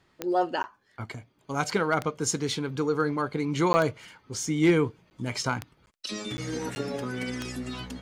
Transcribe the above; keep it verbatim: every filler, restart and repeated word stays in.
Love that. Okay. Well, that's going to wrap up this edition of Delivering Marketing Joy. We'll see you next time.